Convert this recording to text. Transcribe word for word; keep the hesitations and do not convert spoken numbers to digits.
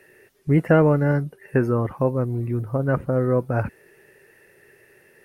میتوانند هزارها و میلیونها نفر را بهره